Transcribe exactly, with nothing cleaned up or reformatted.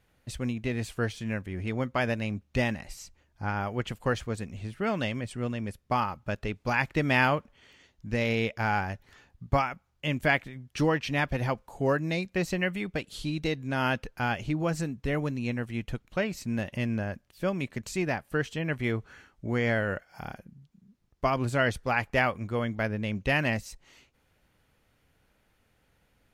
when he did his first interview. He went by the name Dennis, uh, which of course wasn't his real name. His real name is Bob, but they blacked him out. They, uh, Bob, in fact, George Knapp had helped coordinate this interview, but he did not, uh, he wasn't there when the interview took place. In the, in the film, you could see that first interview where uh, Bob Lazar is blacked out and going by the name Dennis.